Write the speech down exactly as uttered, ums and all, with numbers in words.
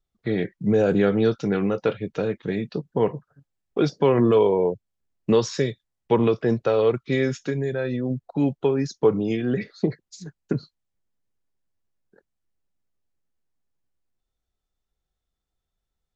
que me daría miedo tener una tarjeta de crédito por, pues por lo, no sé, por lo tentador que es tener ahí un cupo disponible.